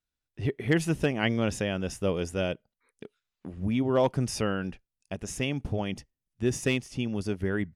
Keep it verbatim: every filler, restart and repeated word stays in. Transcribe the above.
here's the thing I'm going to say on this, though, is that we were all concerned at the same point. This Saints team was a very